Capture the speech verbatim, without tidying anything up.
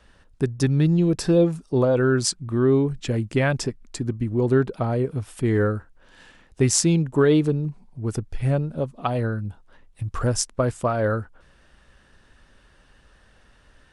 The diminutive letters grew gigantic to the bewildered eye of fear. They seemed graven with a pen of iron, impressed by fire.